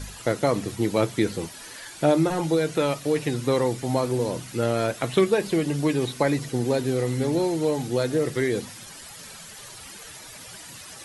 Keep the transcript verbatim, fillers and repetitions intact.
аккаунтов не подписан. Нам бы это очень здорово помогло. Обсуждать сегодня будем с политиком Владимиром Миловым. Владимир, привет.